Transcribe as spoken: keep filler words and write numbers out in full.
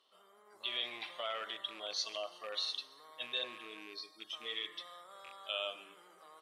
giving priority to my salah first and then doing music, which made it um,